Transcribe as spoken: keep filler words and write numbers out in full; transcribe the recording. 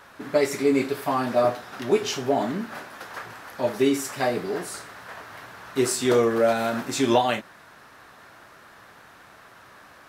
We basically need to find out which one of these cables is your, um, is your line.